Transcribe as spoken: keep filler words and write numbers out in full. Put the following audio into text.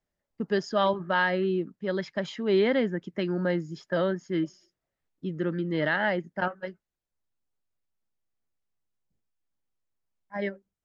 que o pessoal vai pelas cachoeiras, aqui tem umas estâncias hidrominerais e tal, mas aí eu